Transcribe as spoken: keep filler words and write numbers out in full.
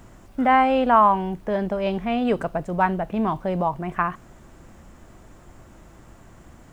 ได้ลองเตือนตัวเองให้อยู่กับปัจจุบันแบบที่หมอเคยบอกไหมคะ